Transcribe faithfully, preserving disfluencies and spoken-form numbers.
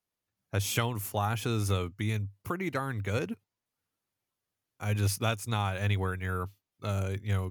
has shown flashes of being pretty darn good. I just that's not anywhere near uh, you know,